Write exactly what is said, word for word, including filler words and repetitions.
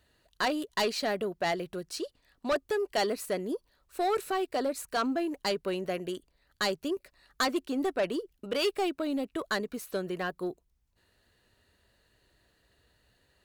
I eyeshadow palette వచ్చి మొత్తం colours అన్నీ ఫోర్ ఫైవ్ కలర్స్ కంబైన్ అయిపోయిందండి. ఐ థింక్ అది కింద పడి బ్రేక్ అయిపోయినట్టు అనిపిస్తోంది నాకు.